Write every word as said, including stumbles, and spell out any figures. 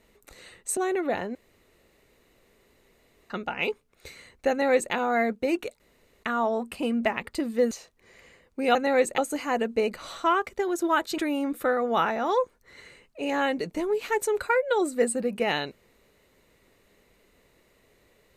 So line of wren come by. Then there was our big owl came back to visit. We and there was also had a big hawk that was watching the stream for a while. And then we had some cardinals visit again.